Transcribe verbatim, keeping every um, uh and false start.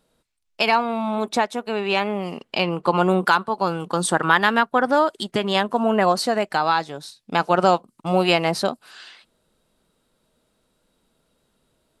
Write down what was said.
Era un muchacho que vivía en, en- como en un campo con, con su hermana, me acuerdo, y tenían como un negocio de caballos. Me acuerdo muy bien eso.